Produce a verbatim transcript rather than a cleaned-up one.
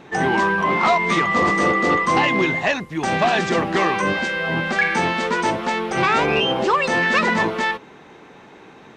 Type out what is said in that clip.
You're not happy about it. I will help you find your girl. Man, you're incredible.